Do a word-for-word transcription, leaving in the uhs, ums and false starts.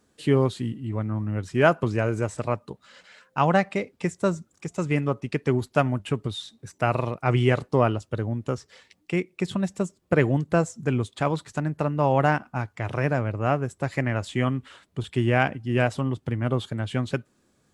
colegios y, y bueno, universidad, pues ya desde hace rato. Ahora, ¿qué, qué, estás, ¿qué estás viendo a ti que te gusta mucho pues estar abierto a las preguntas? ¿Qué, qué son estas preguntas de los chavos que están entrando ahora a carrera, verdad? Esta generación, pues que ya, ya son los primeros, generación Z,